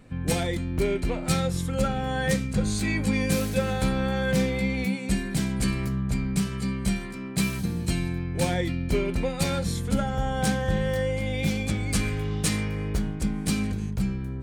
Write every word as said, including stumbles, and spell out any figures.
White bird must fly, or she will die. White bird must fly.